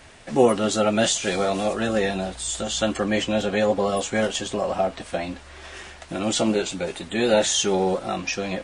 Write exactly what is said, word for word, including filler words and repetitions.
board. Is there a mystery? Well, not really, and it's, this information is available elsewhere, it's just a little hard to find. I know somebody that's about to do this, so I'm showing it